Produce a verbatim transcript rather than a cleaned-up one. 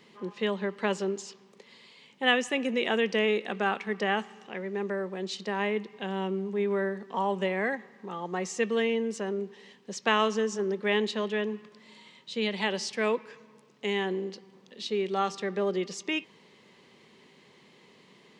and feel her presence. And I was thinking the other day about her death. I remember when she died, um, we were all there, all my siblings and the spouses and the grandchildren. She had had a stroke, and she lost her ability to speak.